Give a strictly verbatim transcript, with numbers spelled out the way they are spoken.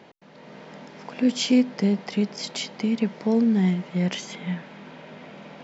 включи т тридцать четыре полная версия